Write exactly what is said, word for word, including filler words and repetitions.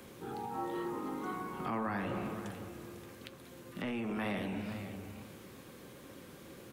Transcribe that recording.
All right. Amen.